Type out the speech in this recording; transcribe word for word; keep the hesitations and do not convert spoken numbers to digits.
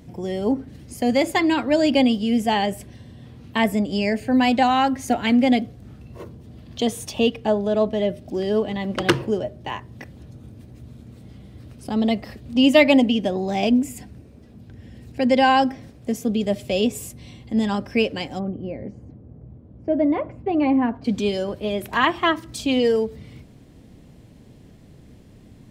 glue. So this I'm not really going to use as as an ear for my dog, so I'm going to just take a little bit of glue and I'm going to glue it back. So I'm going to, these are going to be the legs for the dog. This will be the face, and then I'll create my own ears. So the next thing I have to do is I have to